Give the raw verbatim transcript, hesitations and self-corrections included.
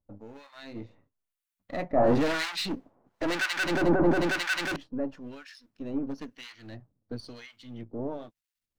Boa, mas. É, cara, geralmente. Também tem, tem, tem, tem, tem, tem, tem, tem, tem, tem networks que nem você teve, né? A pessoa aí te indicou.